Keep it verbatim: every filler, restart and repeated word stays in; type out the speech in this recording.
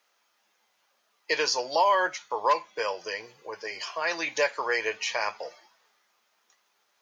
It is a large Baroque building with a highly decorated chapel.